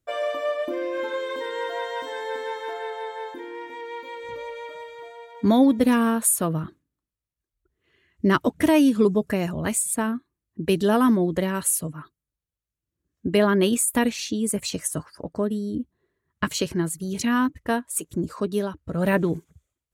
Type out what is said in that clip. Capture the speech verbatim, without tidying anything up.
Moudrá sova. Na okraji hlubokého lesa bydlela moudrá sova. Byla nejstarší ze všech soch v okolí a všechna zvířátka si k ní chodila pro radu.